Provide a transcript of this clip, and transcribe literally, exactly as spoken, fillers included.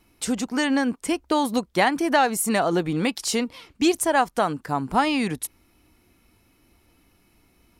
Çocuklarının tek dozluk gen tedavisini alabilmek için bir taraftan kampanya yürütüyor.